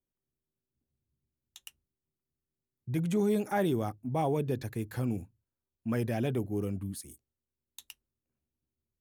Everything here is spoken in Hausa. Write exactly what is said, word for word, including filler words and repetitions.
Duk jihohin Arewa ba wadda ta kai Kano, Mai Dala da Goron Dutse.